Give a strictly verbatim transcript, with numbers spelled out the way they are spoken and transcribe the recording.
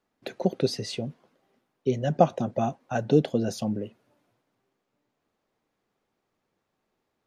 de courte session, et n'appartint pas à d'autres assemblées.